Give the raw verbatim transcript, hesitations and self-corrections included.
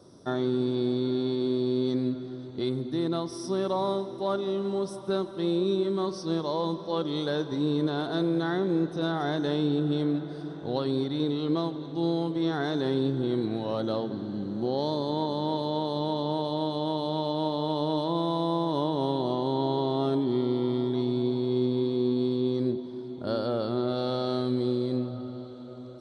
اهدنا الصراط المستقيم صراط الذين أنعمت عليهم غير المغضوب عليهم ولا الضالين. آمين.